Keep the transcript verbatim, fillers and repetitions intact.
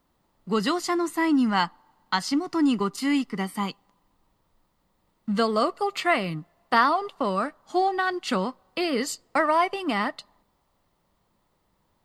ご乗車の際には足元にご注意ください。The local train bound for Honancho is arriving at